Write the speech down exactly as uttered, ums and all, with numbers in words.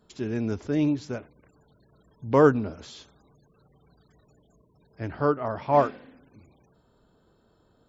in the things that burden us and hurt our heart